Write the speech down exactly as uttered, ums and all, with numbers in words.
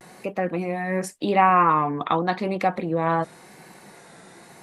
que tal vez ir a a una clínica privada